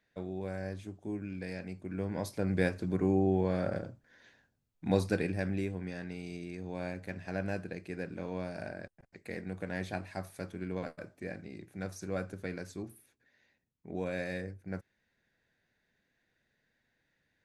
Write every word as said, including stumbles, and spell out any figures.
وجوكول يعني كلهم أصلا بيعتبروه آه، مصدر إلهام ليهم. يعني هو كان حالة نادرة كده، اللي هو كأنه كان عايش على الحافة طول الوقت، يعني في نفس الوقت فيلسوف وفي نفس